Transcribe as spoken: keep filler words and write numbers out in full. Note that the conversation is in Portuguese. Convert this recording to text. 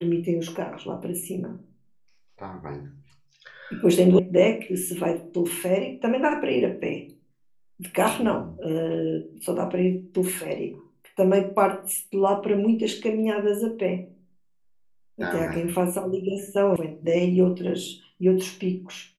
permitem os carros lá para cima. Está bem. E depois tem do deck, se vai de teleférico, também dá para ir a pé. De carro não, uh, só dá para ir de teleférico. Que também parte de lá para muitas caminhadas a pé. Tá Até há bem. Quem faça a ligação entre Dé e, outras, e outros picos.